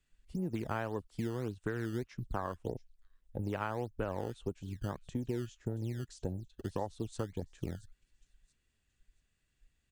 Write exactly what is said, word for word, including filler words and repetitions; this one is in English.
King of the Isle of Kila is very rich and powerful, and the Isle of Bells, which is about two days' journey in extent, is also subject to him.